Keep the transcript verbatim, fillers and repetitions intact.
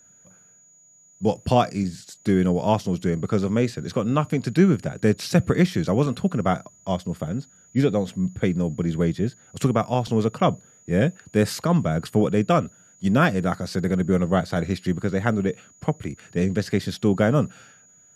what Partey's doing or what Arsenal's doing because of Mason. It's got nothing to do with that. They're separate issues. I wasn't talking about Arsenal fans. You don't, don't pay nobody's wages. I was talking about Arsenal as a club. Yeah, they're scumbags for what they've done. United, like I said, they're going to be on the right side of history because they handled it properly. Their investigation's still going on.